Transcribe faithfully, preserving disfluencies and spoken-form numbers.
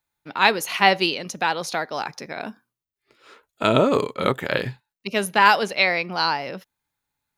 I was heavy into Battlestar Galactica. Oh, okay. Because that was airing live.